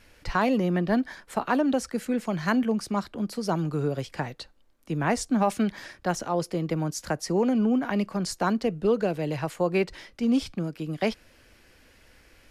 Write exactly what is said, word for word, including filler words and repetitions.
Teilnehmenden vor allem das Gefühl von Handlungsmacht und Zusammengehörigkeit. Die meisten hoffen, dass aus den Demonstrationen nun eine konstante Bürgerwelle hervorgeht, die nicht nur gegen Recht